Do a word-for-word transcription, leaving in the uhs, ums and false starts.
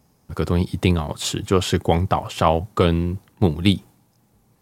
有个东西一定要吃，就是广岛烧跟牡蛎。